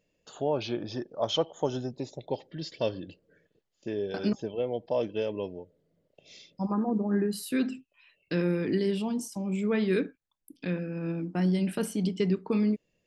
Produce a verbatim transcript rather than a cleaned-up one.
Fois, j'ai, j'ai- à chaque fois, je déteste encore plus la ville. Ah, C'est, non, c'est vraiment pas agréable à voir. normalement, dans le sud, euh, les gens ils sont joyeux. Euh, ben, il y a une facilité de communication.